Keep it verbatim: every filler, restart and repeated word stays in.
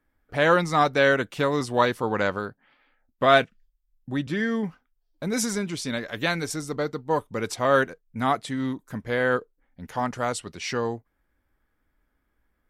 Perrin's not there to kill his wife or whatever. But we do, and this is interesting. Again, this is about the book, but it's hard not to compare and contrast with the show.